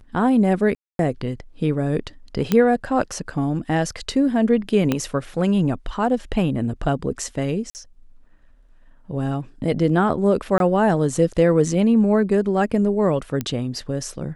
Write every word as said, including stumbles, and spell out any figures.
"I never expected," he wrote, "to hear a coxcomb ask two hundred guineas for flinging a pot of paint in the public's face." Well, it did not look for a while as if there was any more good luck in the world for James Whistler.